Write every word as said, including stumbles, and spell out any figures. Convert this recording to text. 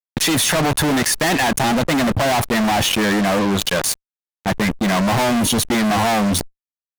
the Chiefs' trouble to an extent at times. I think in the playoff game last year, you know, it was just, I think, you know, Mahomes just being Mahomes.